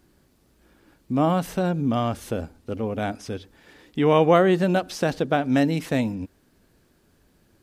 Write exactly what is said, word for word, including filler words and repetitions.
"Martha, Martha," the Lord answered, "you are worried and upset about many things,